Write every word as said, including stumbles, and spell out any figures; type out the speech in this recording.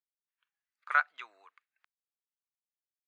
กระยูด